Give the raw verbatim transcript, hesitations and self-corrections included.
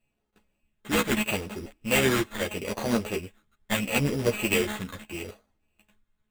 Leakage cases may be reported or commented, and any investigation is due.